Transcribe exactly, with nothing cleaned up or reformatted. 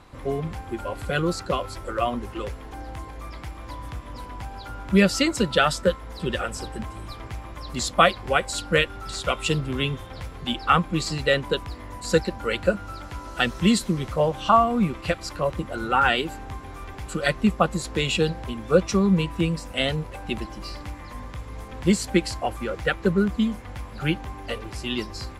home with our fellow Scouts around the globe. We have since adjusted to the uncertainty. Despite widespread disruption during the unprecedented circuit breaker, I'm pleased to recall how you kept Scouting alive through active participation in virtual meetings and activities. This speaks of your adaptability, grit, and resilience.